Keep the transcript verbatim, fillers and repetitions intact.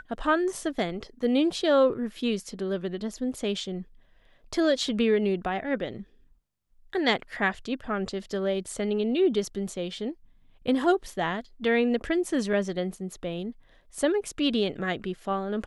Upon this event, the nuncio refused to deliver the dispensation, till it should be renewed by Urban, and that crafty pontiff delayed sending a new dispensation, in hopes that, during the prince's residence in Spain, some expedient might be fallen upon